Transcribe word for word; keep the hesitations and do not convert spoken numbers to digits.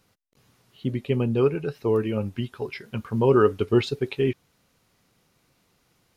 He became a noted authority on bee culture and promoter of diversification.